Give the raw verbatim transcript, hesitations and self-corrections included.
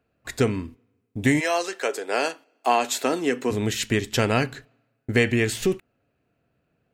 Baktım, dünyalı kadına ağaçtan yapılmış bir çanak ve bir su